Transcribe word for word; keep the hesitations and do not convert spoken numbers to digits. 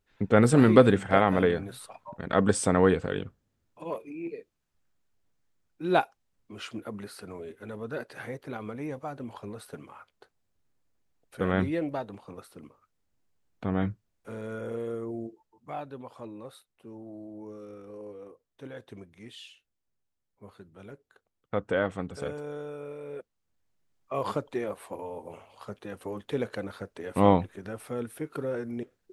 انت نازل من بدري في الحياة فهيبدأ بقى من العملية، الصحاب. من قبل الثانوية تقريبا. اه إيه، لا، مش من قبل الثانوية. أنا بدأت حياتي العملية بعد ما خلصت المعهد، تمام. فعليا بعد ما خلصت المعهد. تمام. أه وبعد ما خلصت وطلعت من الجيش، واخد بالك. خدت ايه فانت ساعتها؟ اه آه، خدت اعفاء، اه خدت اعفاء، قلت لك انا خدت اعفاء قبل اه. كده. فالفكرة ان